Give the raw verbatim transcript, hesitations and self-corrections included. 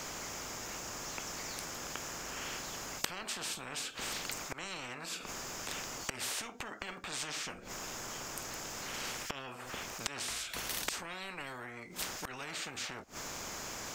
Consciousness means a superimposition of this trinary relationship